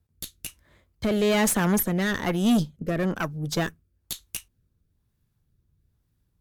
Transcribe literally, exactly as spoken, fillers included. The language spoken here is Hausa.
Talle ya samu sana'ar yi garin Abuja.